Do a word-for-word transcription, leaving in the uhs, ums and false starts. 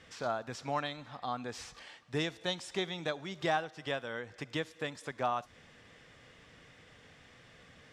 Uh, this morning on this day of Thanksgiving that we gather together to give thanks to God.